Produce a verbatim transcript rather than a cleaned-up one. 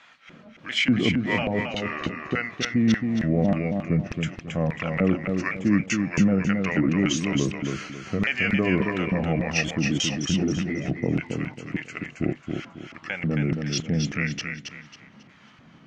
which is about twenty-one, twenty-two thousand